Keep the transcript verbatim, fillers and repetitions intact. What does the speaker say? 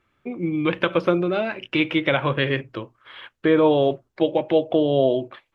no está pasando nada, ¿qué, qué carajos es esto? Pero poco a poco